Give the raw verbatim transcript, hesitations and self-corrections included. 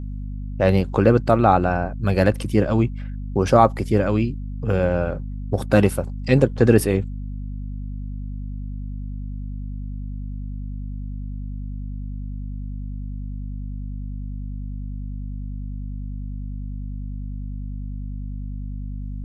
يعني الكلية بتطلع على مجالات كتير قوي وشعب كتير قوي آه، مختلفة. انت بتدرس ايه؟